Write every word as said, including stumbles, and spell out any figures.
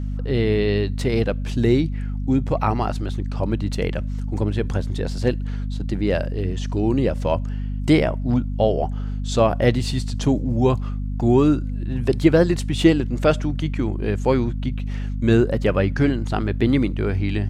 øh, Teater Play ude på Amager, som er sådan en comedy-teater. Hun kommer til at præsentere sig selv, så det vil jeg øh, skåne jer for. Derudover, så er de sidste to uger gået, de har været lidt specielle. Den første uge gik jo, øh, forrige uge gik med, at jeg var i Køln sammen med Benjamin. Det var hele